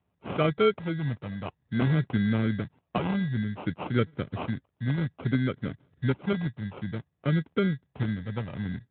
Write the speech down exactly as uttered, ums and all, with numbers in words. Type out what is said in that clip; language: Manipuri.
ꯆꯥꯎꯊꯣꯛꯄꯒꯤ ꯃꯇꯝꯗ ꯅꯍꯥꯛꯀꯤ ꯃꯥꯏꯗ ꯑꯏꯪꯕ ꯅꯨꯡꯁꯤꯠ ꯁꯤꯠꯂꯛꯄ ꯑꯁꯤ ꯃꯤꯑꯣꯏ ꯈꯨꯗꯤꯡꯃꯛꯅ ꯃꯈꯣꯏꯒꯤ ꯄꯨꯟꯁꯤꯗ ꯑꯃꯨꯛꯇꯪ ꯊꯦꯡꯅꯒꯗꯕ ꯑꯃꯅꯤ꯫